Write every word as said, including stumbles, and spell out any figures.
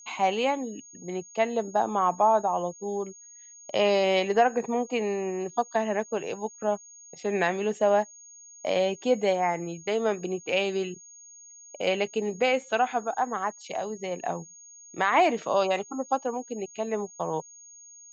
حاليًا بنتكلم بقى مع بعض على طول، آآ لدرجة ممكن نفكّر هناكل إيه بُكرة عشان نعمله سوا، آآ كده يعني دايمًا بنتقابل، آآ لكن الباقي الصراحة بقى ما عادش أوي زي الأول. معارف آه، يعني كل فترة ممكن نتكلم وخلاص.